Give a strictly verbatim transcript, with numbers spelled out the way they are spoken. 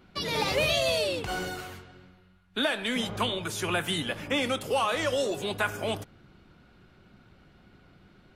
La nuit tombe sur la ville et nos trois héros vont affronter...